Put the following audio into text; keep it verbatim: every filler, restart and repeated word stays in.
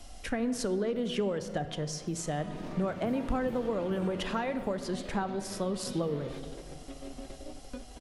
Train so late as yours, Duchess, he said, nor any part of the world in which hired horses travel so slowly.